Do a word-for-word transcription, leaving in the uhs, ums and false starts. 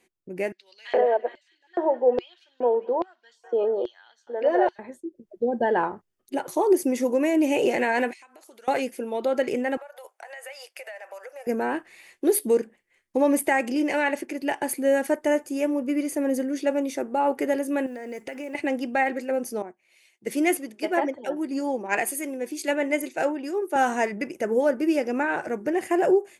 بجد والله أنا باحس إن أنا هجومية في الموضوع، بس يعني أصل لا، لا، أنا باحس إن الموضوع دلع. لأ خالص مش هجومية نهائي، أنا أنا حابة آخد رأيِك في الموضوع ده، لإن أنا برضه أنا زيِّك كده، أنا باقول لهم يا جماعة نصبر، هُم مستعجلين أوي على فكرة لأ أصل فات تلات أيام والبيبي لسه ما نزلّوش لبن يشبّعه وكده لازمًا نتجه إن إحنا نجيب بقى علبة لبن صناعي، ده في ناس بتجيبها من دكاترة. أول يوم على أساس إن ما فيش لبن نازل في أول يوم فالبيبي طب هو البيبي يا جماعة ربنا خلقه